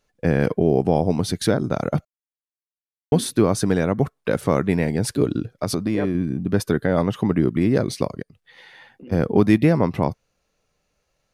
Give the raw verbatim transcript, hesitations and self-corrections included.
eh, och vara homosexuell där. Måste du assimilera bort det för din egen skull. Alltså det är ju det bästa du kan göra, annars kommer du att bli ihjälslagen. Eh, och det är det man pratar